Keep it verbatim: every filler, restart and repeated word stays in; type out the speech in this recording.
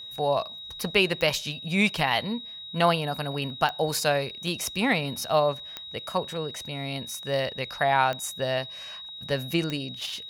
for to be the best you, you can, knowing you're not going to win, but also the experience of the cultural experience, the the crowds, the the village,